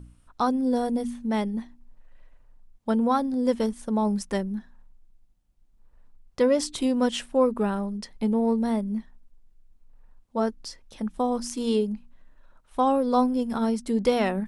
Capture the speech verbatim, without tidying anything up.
unlearned men, when one liveth amongst them. There is too much foreground in all men. What can far-seeing, far-longing eyes do there?